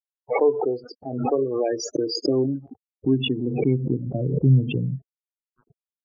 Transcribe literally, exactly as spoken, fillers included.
focused and polarized the stone, which is located by imaging.